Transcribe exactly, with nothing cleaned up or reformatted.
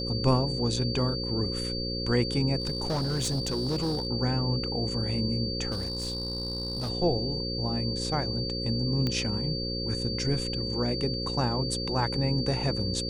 Above was a dark roof, breaking at the corners into little round overhanging turrets. The whole lying silent in the moonshine, with a drift of ragged clouds blackening the heavens